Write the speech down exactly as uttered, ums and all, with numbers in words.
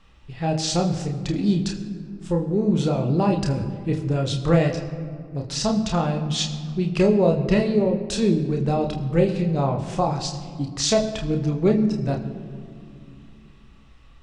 He had something to eat, for woes are lighter if there's bread, but sometimes we go a day or two without breaking our fast, except with the wind that